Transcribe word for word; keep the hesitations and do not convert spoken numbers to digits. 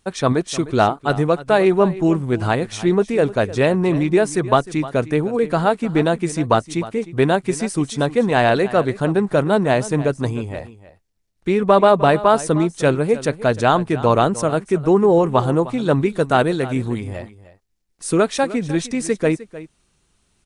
अमित शुक्ला, अधिवक्ता एवं पूर्व विधायक श्रीमती अलका जैन ने मीडिया से बातचीत करते हुए कहा कि बिना किसी बातचीत के, बिना किसी सूचना के न्यायालय का विखंडन करना न्यायसंगत नहीं है। पीर बाबा बाईपास समीप चल रहे चक्का जाम के दौरान सड़क के दोनों ओर वाहनों की लंबी कतारें लगी हुई है। सुरक्षा की दृष्टि से कई